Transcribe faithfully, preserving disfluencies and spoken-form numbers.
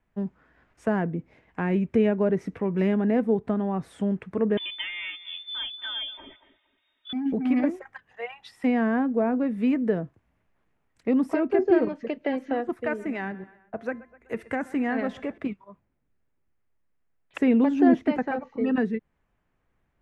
sabe? Aí tem agora esse problema, né? Voltando ao assunto, o problema. O que vai Uhum. ser da gente sem a água? A água é vida. Eu não sei o que é Quantos pior, anos se que tem ficar sem essa luz ou ficar sem filha? água. Apesar de ficar sem água, É. acho que é pior. Sem luz, Quantos o anos tem mosquito sua acaba filha? comendo a gente.